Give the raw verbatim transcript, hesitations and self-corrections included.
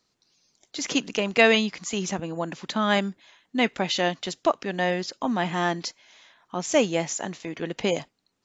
Just keep the game going. You can see he's having a wonderful time. No pressure, just pop your nose on my hand. I'll say yes and food will appear.